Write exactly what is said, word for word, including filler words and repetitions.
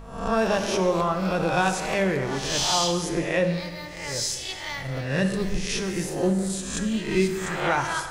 by that shoreline, by the vast area which had housed the end. Yes. And the mental picture is almost too big to grasp.